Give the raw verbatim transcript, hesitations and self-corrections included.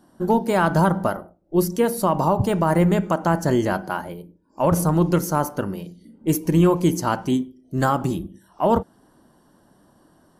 रंगों के आधार पर उसके स्वभाव के बारे में पता चल जाता है। और समुद्र शास्त्र में स्त्रियों की छाती, नाभि और